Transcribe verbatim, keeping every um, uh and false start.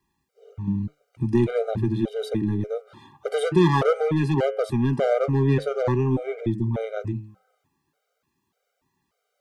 देख फिर तुझे सही लगेगा। तुझे तो हॉरर मूवी ऐसे बहुत पसंद है, तो हॉरर मूवी ऐसा तो हॉरर मूवी भेज दूंगा।